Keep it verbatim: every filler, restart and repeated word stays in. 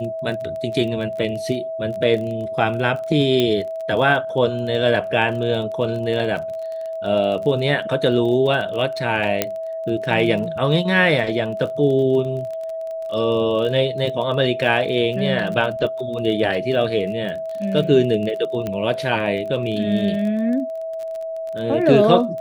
มันจริงๆมันเป็นสิมันเป็นความลับที่แต่ว่าคนในระดับการเมืองคนในระดับเอ่อพวกเนี้ยเขาจะรู้ว่าลอตชายคือใครอย่างเอาง่ายๆอ่ะอย่างตระกูลเอ่อในในของอเมริกาเองเนี่ยอืมบางตระกูลใหญ่ๆที่เราเห็นเนี่ยอืก็คือหนึ่งมในตระกูลของลอตชายก็มีอืมเอออ๋อเหรอคือเขา